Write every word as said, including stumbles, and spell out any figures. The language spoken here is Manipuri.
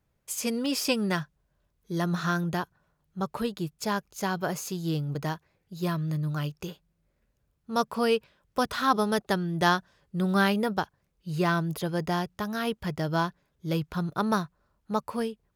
ꯁꯤꯟꯃꯤꯁꯤꯡꯅ ꯂꯝꯍꯥꯡꯗ ꯃꯈꯣꯏꯒꯤ ꯆꯥꯛ ꯆꯥꯕ ꯑꯁꯤ ꯌꯦꯡꯕꯗ ꯌꯥꯝꯅ ꯅꯨꯡꯉꯥꯏꯇꯦ ꯫ ꯃꯈꯣꯏ ꯄꯣꯊꯥꯕ ꯃꯇꯝꯗ ꯅꯨꯡꯉꯥꯏꯅꯕ ꯌꯥꯝꯗ꯭ꯔꯕꯗ ꯇꯉꯥꯏꯐꯗꯕ ꯂꯩꯐꯝ ꯑꯃ ꯃꯈꯣꯏ